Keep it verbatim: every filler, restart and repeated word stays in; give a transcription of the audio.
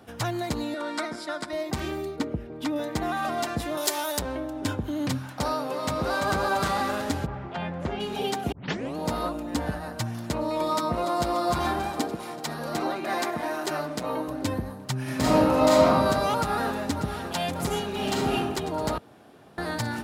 ananionyesha baby, you are not your mm. Oh, oh,